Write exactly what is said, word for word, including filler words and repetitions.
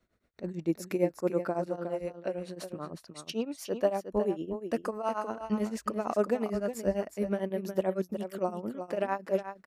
tak vždycky jako dokázali rozesmát. S čím se teda pojí taková nezisková organizace jménem Zdravotní klaun, která